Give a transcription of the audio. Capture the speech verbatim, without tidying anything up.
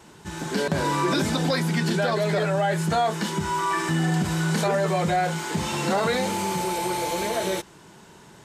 Yeah. This is the place to get your thumbs cut. You're not gonna get the right stuff. Sorry about that. You know what I mean?